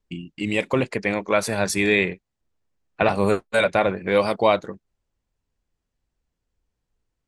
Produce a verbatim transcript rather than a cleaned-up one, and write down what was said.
y, y miércoles que tengo clases así de a las dos de la tarde, de dos a cuatro.